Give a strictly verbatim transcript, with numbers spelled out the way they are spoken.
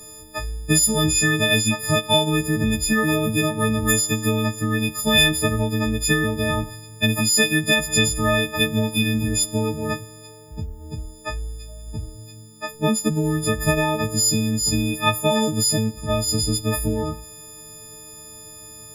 This will ensure that as you cut all the way through the material, you don't run the risk of going through any clamps that are holding the material down, and if you set your depth just right, it won't eat into your spoil board. Once the boards are cut out with the C N C, I followed the same process as before.